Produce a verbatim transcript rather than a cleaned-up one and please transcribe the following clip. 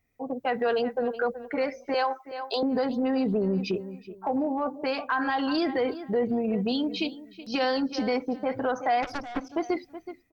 que a violência no campo cresceu em dois mil e vinte. Como você analisa dois mil e vinte diante desses retrocessos,